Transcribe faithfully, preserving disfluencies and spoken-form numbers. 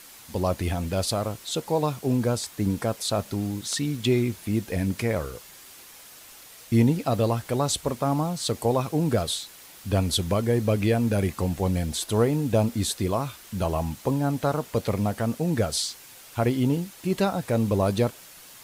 Pelatihan Dasar Sekolah Unggas Tingkat satu C J Feed and Care. Ini adalah kelas pertama Sekolah Unggas dan sebagai bagian dari komponen strain dan istilah dalam pengantar peternakan unggas. Hari ini kita akan belajar